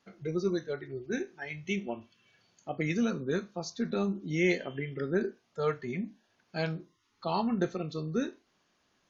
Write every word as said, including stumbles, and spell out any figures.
Divisible by thirteen வந்து ninety one. அப்போ இதில் இருந்து ஃபர்ஸ்ட் டேர்ம் ஏ அப்படின்றது தேர்ட்டீன் அண்ட் காமன் டிஃபரன்ஸ் வந்து